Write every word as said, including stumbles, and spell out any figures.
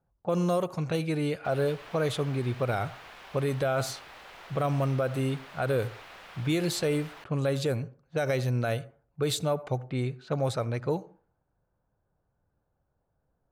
कन्नड़ खन्थाइगिरि आरो फरायसंगिरिफोरा हरिदास, ब्राह्मणबादी आरो वीरशैव थुनलाइजों जागायजेन्नाय वैष्णव भक्ति सोमावसारनायखौ